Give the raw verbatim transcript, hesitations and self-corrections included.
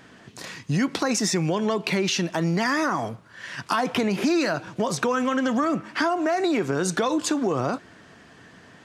You place this in one location and now I can hear what's going on in the room. How many of us go to work